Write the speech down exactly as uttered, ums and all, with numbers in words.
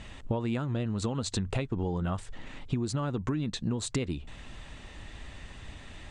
While the young man was honest and capable enough, he was neither brilliant nor steady.